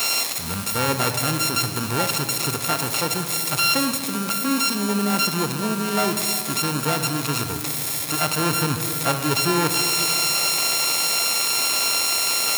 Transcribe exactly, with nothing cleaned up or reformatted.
and thereby transfers have been directed to the fatal circle, a faint but increasing luminosity of ruby light became gradually visible. The apparition of the Asura